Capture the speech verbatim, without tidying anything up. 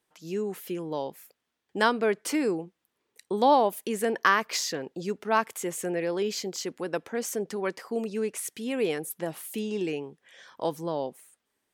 you feel love. Number two, love is an action you practice in a relationship with a person toward whom you experience the feeling of love.